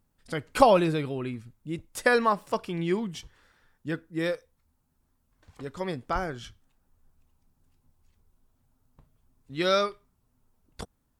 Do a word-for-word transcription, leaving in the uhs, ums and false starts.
C'est un calice de gros livre. Il est tellement fucking huge. Il y a... Il y a, il y a combien de pages? Il y a...